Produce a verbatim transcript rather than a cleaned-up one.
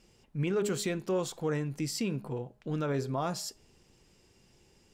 mil ochocientos cuarenta y cinco, una vez más,